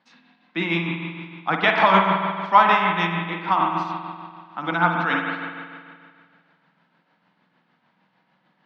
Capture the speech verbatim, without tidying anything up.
Being, I get home, Friday evening, it comes, I'm going to have a drink.